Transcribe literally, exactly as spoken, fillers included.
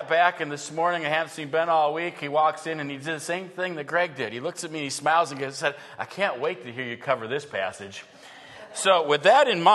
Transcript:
back, and this morning I haven't seen Ben all week. He walks in and he did the same thing that Greg did. He looks at me and he smiles and said, I can't wait to hear you cover this passage. So with that in mind,